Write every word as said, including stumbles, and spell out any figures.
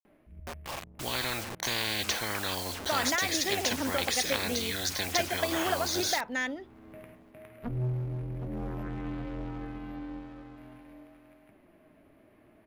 Why don't they turn old ก่อนหน้านี้ก็เห็นทำตัวปกติดีใครจะไปรู้หรอว่าคิดแบบนั้น